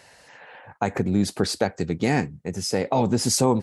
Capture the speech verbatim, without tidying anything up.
I could lose perspective again and to say, oh, this is so